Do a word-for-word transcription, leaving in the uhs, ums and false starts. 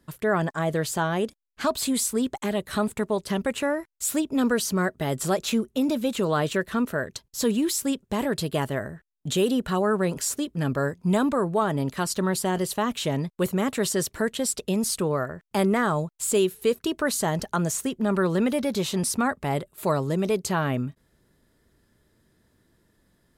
softer on either side, helps you sleep at a comfortable temperature. Sleep Number Smart Beds let you individualize your comfort so you sleep better together. J D Power ranks Sleep Number number one in customer satisfaction with mattresses purchased in-store. And now, save fifty percent on the Sleep Number Limited Edition Smart Bed for a limited time.